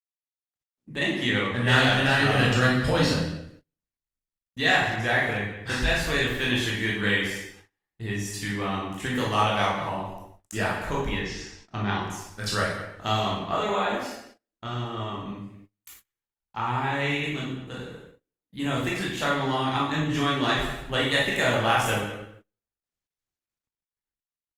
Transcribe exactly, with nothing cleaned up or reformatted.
Thank you. And now, yeah, and now you're going to drink poison. Yeah, exactly. The best way to finish a good race is to um, drink a lot of alcohol. Yeah. Copious amounts. That's right. Um, otherwise, um, I, uh, you know, things are chugging along. I'm enjoying life. Like, I think uh, last uh,